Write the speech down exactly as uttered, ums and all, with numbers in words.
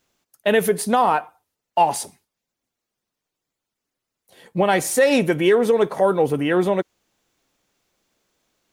And if it's not, awesome. When I say that the Arizona Cardinals are the Arizona